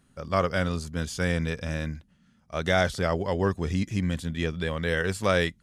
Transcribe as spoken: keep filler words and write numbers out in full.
a lot of analysts have been saying it, and a guy actually I, I work with, he he mentioned the other day on there. It's like